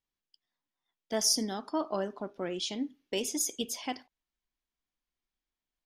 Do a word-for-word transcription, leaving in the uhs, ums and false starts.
The Sunoco Oil Corporation bases its headquarters